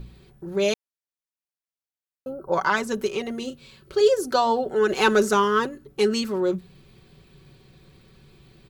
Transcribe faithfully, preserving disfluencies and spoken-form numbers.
read or Eyes of the Enemy, please go on Amazon and leave a review.